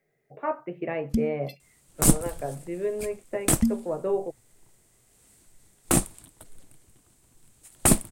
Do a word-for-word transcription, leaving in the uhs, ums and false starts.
パッて開いて、そのなんか自分の行きたいとこはどこ